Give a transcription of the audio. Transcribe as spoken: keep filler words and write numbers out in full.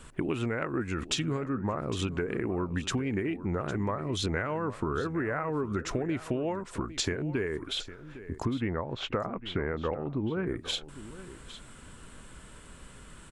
It was an average of two hundred miles a day, or between eight and nine miles an hour for every hour of the twenty-four for ten days, including all stops and all delays.